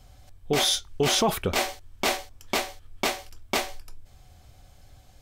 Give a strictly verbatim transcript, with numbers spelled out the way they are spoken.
or, or softer.